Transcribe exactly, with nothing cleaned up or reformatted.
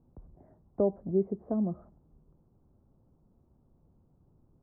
топ десять самых